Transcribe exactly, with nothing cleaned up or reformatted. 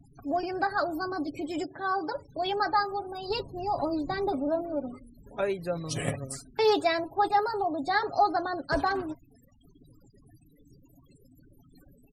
Boyum daha uzamadı, küçücük kaldım. Boyumadan vurmayı yetmiyor, o yüzden de vuramıyorum. Ay canım. Büyüyeceğim, kocaman olacağım, o zaman adam...